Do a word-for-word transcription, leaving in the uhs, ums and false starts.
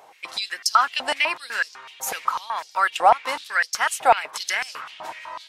make you the talk of the neighborhood. So call or drop in for a test drive today.